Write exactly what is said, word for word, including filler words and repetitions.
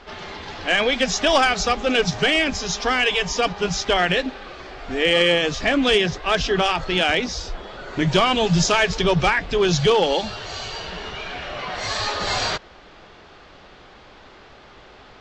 And we can still have something as Vance is trying to get something started. As Henley is ushered off the ice. McDonald decides to go back to his goal.